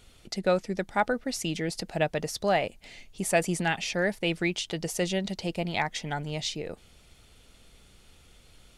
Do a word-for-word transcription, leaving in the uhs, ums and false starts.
to go through the proper procedures to put up a display. He says he's not sure if they've reached a decision to take any action on the issue.